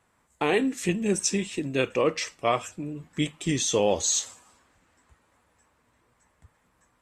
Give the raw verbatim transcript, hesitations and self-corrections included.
Ein findet sich in der deutschsprachigen Wikisource.